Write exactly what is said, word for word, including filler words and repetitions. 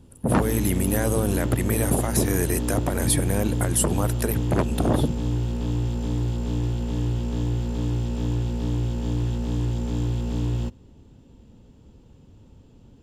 Fue eliminado en la primera fase de la etapa nacional al sumar tres puntos.